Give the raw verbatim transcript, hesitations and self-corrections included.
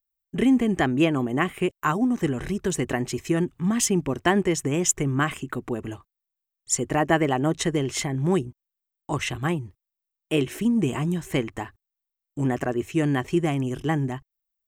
rinden también homenaje a uno de los ritos de transición más importantes de este mágico pueblo. Se trata de la noche del Shanmuin, o Shamain, el fin de año celta, una tradición nacida en Irlanda